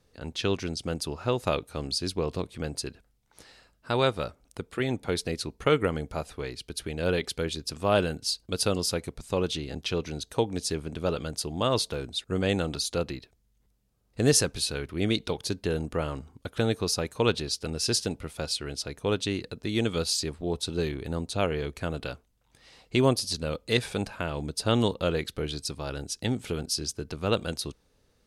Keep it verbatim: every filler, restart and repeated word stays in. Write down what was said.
and children's mental health outcomes is well documented. However, the pre- and postnatal programming pathways between early exposure to violence, maternal psychopathology, and children's cognitive and developmental milestones remain understudied. In this episode, we meet Doctor Dylan Brown, a clinical psychologist and assistant professor in psychology at the University of Waterloo in Ontario, Canada. He wanted to know if and how maternal early exposure to violence influences the developmental